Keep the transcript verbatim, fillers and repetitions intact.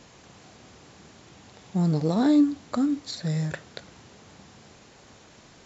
онлайн концерт